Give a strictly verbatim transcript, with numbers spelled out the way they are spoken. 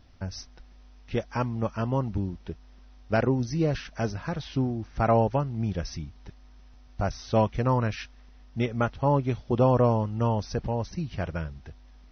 است که امن و امان بود و روزیش از هر سو فراوان می رسید. پس ساکنانش نعمتهای خدا را ناسپاسی کردند